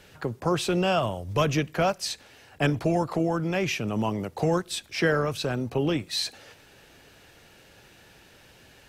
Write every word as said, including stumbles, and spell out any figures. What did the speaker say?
of personnel, budget cuts, and poor coordination among the courts, sheriffs, and police.